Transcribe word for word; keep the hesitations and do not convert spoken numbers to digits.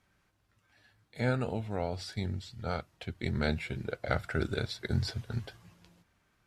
Anne overall seems not to be mentioned after this incident.